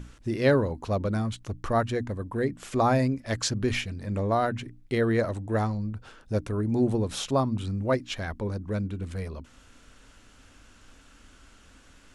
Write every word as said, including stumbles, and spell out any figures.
The Aero Club announced the project of a great flying exhibition in a large area of ground that the removal of slums in Whitechapel had rendered available.